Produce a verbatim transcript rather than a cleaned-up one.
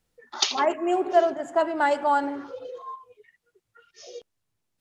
Mic mute करो जिसका भी माइक ऑन है।